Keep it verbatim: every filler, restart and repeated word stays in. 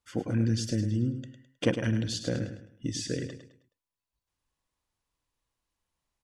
For understanding can understand, he said.